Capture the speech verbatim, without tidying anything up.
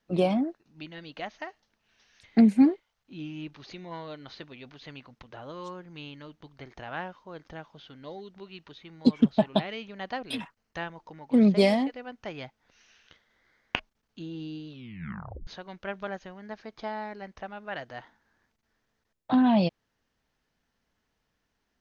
¿Ya? vino a mi casa Ujú. y pusimos, no sé, pues yo puse mi computador, mi notebook del trabajo, él trajo su notebook y pusimos los celulares y una tablet. Estábamos como con seis o ¿Ya? siete pantallas. Y vamos a comprar por la segunda fecha la entrada más barata. Ah, ya.